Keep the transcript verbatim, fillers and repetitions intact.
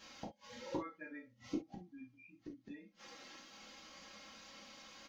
quoique avec beaucoup de difficultés.